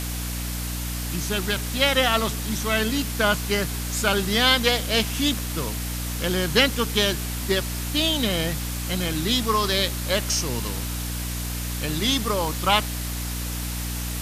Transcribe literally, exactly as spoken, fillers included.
Y se refiere a los israelitas que salían de Egipto, el evento que define en el libro de Éxodo. El libro trata